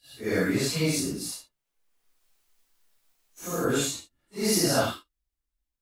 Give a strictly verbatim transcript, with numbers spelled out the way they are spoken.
various cases. First, this is a